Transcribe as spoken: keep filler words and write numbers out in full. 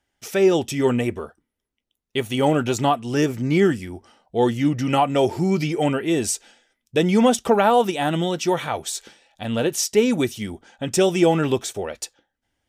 fail to your neighbor. If the owner does not live near you, or you do not know who the owner is, then you must corral the animal at your house and let it stay with you until the owner looks for it.